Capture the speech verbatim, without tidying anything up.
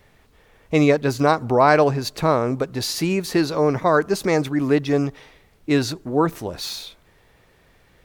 and yet does not bridle his tongue, but deceives his own heart, this man's religion is worthless.